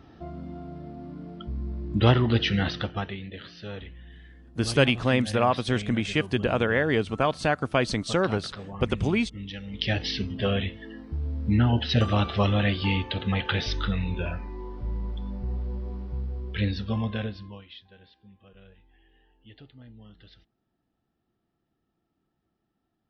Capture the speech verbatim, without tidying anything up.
The study claims that officers can be shifted to other areas without sacrificing service, but the police n-au observat valoarea ei tot mai crescândă. Prin zgomot de război și de răscumpărări, e tot mai multă să